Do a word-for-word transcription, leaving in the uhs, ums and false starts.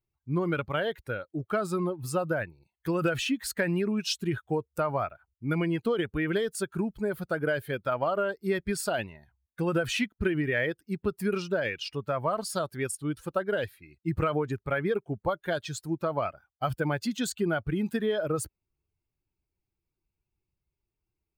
Номер проекта указан в задании. Кладовщик сканирует штрих-код товара. На мониторе появляется крупная фотография товара и описание. Кладовщик проверяет и подтверждает, что товар соответствует фотографии, и проводит проверку по качеству товара. Автоматически на принтере распространяется